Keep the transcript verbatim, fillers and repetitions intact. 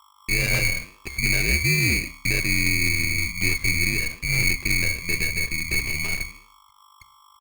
Ya sebenarnya sih dari dia sendiri ya, ini tidak beda dari Don Omar.